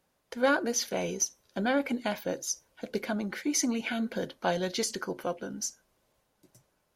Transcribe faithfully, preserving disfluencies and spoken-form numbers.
Throughout this phase, American efforts had become increasingly hampered by logistical problems.